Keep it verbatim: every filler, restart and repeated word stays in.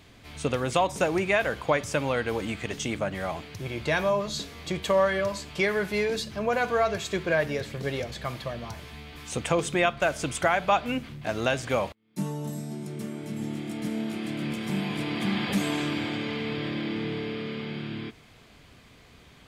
So the results that we get are quite similar to what you could achieve on your own. We do demos, tutorials, gear reviews, and whatever other stupid ideas for videos come to our mind. So toast me up that subscribe button, and let's go.